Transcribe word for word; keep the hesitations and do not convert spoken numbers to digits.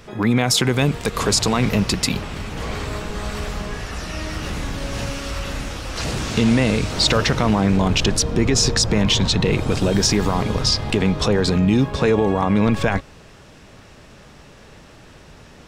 Remastered event, The Crystalline Entity. In May, Star Trek Online launched its biggest expansion to date with Legacy of Romulus, giving players a new playable Romulan faction